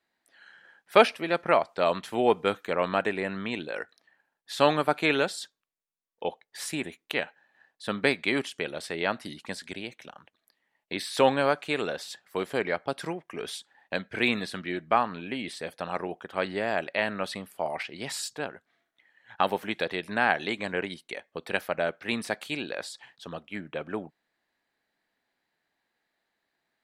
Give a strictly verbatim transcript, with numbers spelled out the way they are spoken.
Först vill jag prata om två böcker av Madeleine Miller, Song of Achilles och Circe, som bägge utspelar sig i antikens Grekland. I Song of Achilles får vi följa Patroclus, en prins som blir bannlys efter att han råkat ha ihjäl en av sin fars gäster. Han får flytta till ett närliggande rike och träffa där prins Achilles som har gudablod.